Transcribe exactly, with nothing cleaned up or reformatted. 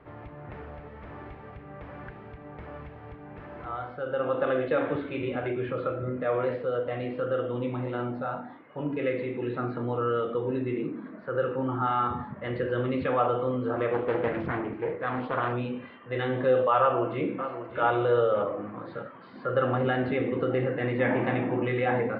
सदर त्याला विचारपूस केली अधिक विश्वासात घेऊन. त्यावेळेस त्यांनी सदर दोन्ही महिलांचा खून केल्याची पोलिसांसमोर कबुली दिली. सदर खून हा त्यांच्या जमिनीच्या वादातून झाल्याबद्दल त्यांनी सांगितले. त्यानुसार आम्ही दिनांक बारा रोजी काल सदर महिलांचे मृतदेह त्यांनी ज्या ठिकाणी पुरलेले आहेत